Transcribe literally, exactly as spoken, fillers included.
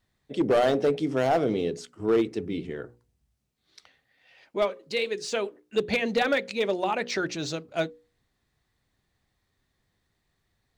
Thank you, Brian. Thank you for having me. It's great to be here. Well, David, so the pandemic gave a lot of churches a, a